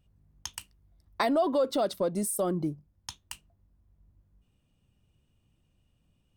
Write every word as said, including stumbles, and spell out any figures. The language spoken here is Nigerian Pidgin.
I no go church for dis sunday.